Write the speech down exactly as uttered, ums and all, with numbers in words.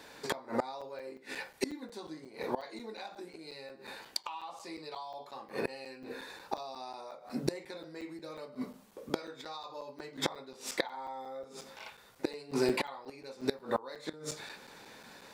coming a mile away, even till the end, right? Even at the end, I seen it all coming, and uh, they could have maybe done a better job of maybe trying to disguise things and kind of lead us in different directions.